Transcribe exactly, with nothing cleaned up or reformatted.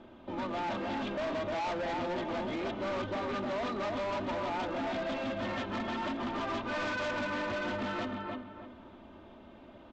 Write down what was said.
Como darle, todo cabe en un poquito, sabiéndolo como darle.